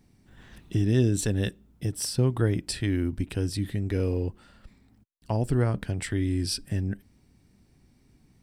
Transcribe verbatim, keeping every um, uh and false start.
It is, and it it's so great too, because you can go all throughout countries and